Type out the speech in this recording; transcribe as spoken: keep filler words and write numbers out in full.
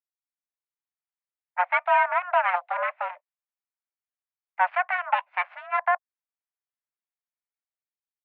お酒を飲んではいけません。図書館で写真を撮って